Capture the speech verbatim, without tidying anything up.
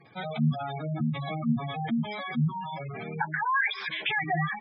Of course! Here's the last